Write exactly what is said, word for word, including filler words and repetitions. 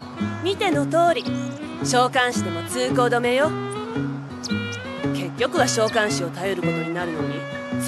見ての通り召喚士でも通行止めよ。結局は召喚士を頼ることになるのに